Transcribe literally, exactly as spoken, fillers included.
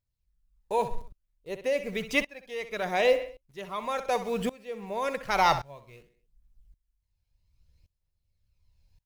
ओह, एतेक विचित्र केक रहै जे हमर तऽ बुझू जे मोन खराब भऽ गेल।